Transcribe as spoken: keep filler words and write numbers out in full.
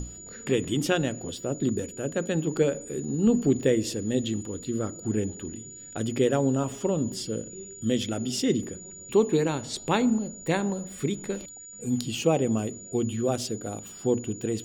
Credința ne-a costat libertatea pentru că nu puteai să mergi împotriva curentului. Adică era un afront să mergi la biserică. Totul era spaimă, teamă, frică. Închisoare mai odioasă ca Fortul treisprezece